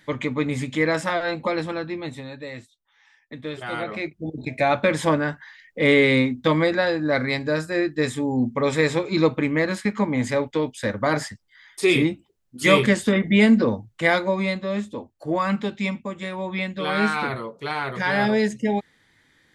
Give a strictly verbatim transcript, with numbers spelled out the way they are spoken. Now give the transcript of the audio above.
porque pues ni siquiera saben cuáles son las dimensiones de esto. Entonces toca Claro. que, como que cada persona eh, tome la- las riendas de, de su proceso y lo primero es que comience a autoobservarse, Sí, ¿sí? ¿Yo qué sí, estoy viendo? ¿Qué hago viendo esto? ¿Cuánto tiempo llevo viendo esto? claro, claro, Cada claro. vez que